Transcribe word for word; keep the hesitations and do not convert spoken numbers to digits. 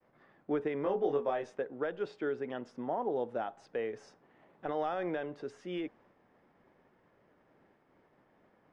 with a mobile device that registers against the model of that space and allowing them to see